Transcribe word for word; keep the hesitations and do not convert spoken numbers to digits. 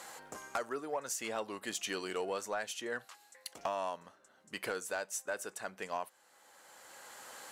I really want to see how Lucas Giolito was last year, um, because that's that's a tempting offer.